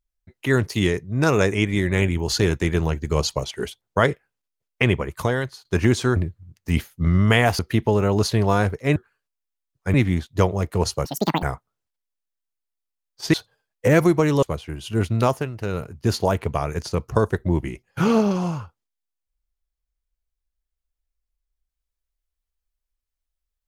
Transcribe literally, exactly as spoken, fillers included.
guarantee it, none of that eighty or ninety will say that they didn't like the Ghostbusters, right? Anybody, Clarence, the Juicer, the mass of people that are listening live, and any of you don't like Ghostbusters right now. See, everybody loves Ghostbusters. There's nothing to dislike about it. It's the perfect movie.